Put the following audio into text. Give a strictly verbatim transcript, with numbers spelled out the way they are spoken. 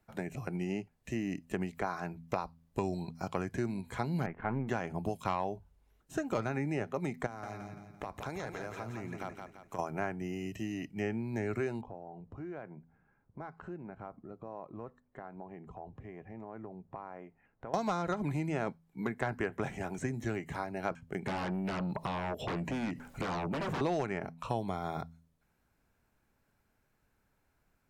ในตอนนี้ที่จะมีการปรับปรุงอัลกอริทึมครั้งใหม่ครั้งใหญ่ของพวกเขาซึ่งก่อนหน้านี้เนี่ยก็มีการปรับครั้งใหญ่ไปแล้วครั้งหนึ่งนะครับก่อนหน้านี้ที่เน้นในเรื่องของเพื่อนมากขึ้นนะครับแล้วก็ลดการมองเห็นของเพจให้น้อยลงไปแต่ว่ามารอบนี้เนี่ยเป็นการเปลี่ยนแปลงอย่างสิ้นเชิงอีกครั้งนะครับเป็นการนำเอาคนที่เราไม่ได้ follow เนี่ยเข้ามา